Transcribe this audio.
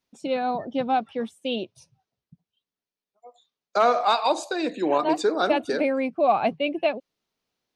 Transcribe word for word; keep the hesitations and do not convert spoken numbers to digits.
to give up your seat? Uh, I'll stay if you want that's, me to. I don't that's care. Very cool. I think that